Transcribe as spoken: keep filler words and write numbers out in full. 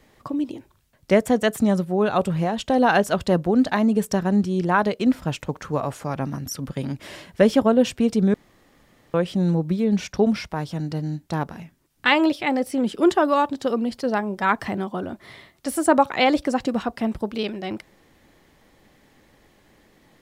kombinieren. Derzeit setzen ja sowohl Autohersteller als auch der Bund einiges daran, die Ladeinfrastruktur auf Vordermann zu bringen. Welche Rolle spielt die Möglichkeit solchen mobilen Stromspeichern denn dabei? Eigentlich eine ziemlich untergeordnete, um nicht zu sagen gar keine Rolle. Das ist aber auch ehrlich gesagt überhaupt kein Problem, denn